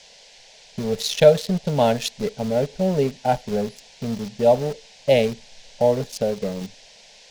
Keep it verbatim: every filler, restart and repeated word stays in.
He was chosen to manage the American League affiliates in the Double-A All-Star Game.